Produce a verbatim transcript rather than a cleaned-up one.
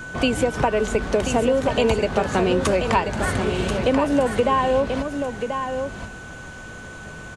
Noticias para el sector salud en el departamento de Caldas. Hemos logrado, hemos logrado